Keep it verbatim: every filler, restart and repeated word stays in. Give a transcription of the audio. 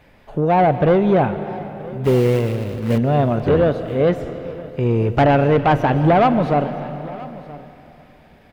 Jugada previa de, del nueve de Morteros es eh, para repasar. La vamos a